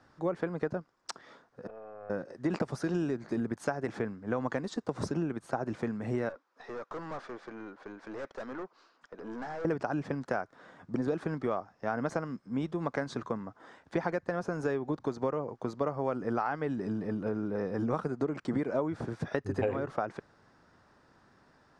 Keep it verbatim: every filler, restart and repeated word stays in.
جوه الفيلم كده. آه، دي التفاصيل اللي اللي بتساعد الفيلم. لو ما كانتش التفاصيل اللي بتساعد الفيلم هي هي قمه في في ال- في, ال- في اللي هي بتعمله، لانها هي اللي بتعلي الفيلم بتاعك. بالنسبه لي الفيلم بيقع. يعني مثلا ميدو ما كانش القمه. في حاجات تانية مثلا زي وجود كزبره. كزبره هو ال- العامل ال- ال- ال- اللي واخد الدور الكبير قوي في في حته ان هو ايوه. يرفع الفيلم.